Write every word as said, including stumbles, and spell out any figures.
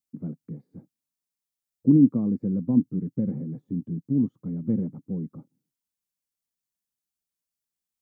välkkeessä. Kuninkaalliselle vampyyriperheelle syntyi pulska ja verevä poika.